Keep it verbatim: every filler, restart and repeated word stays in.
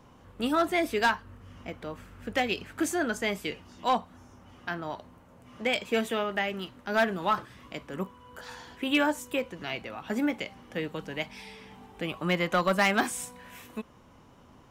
日本選手が、えっと、ふたり、複数の選手を、あの、で、表彰台に上がるのは、えっと、フィギュアスケート内では初めてということで、本当におめでとうございます。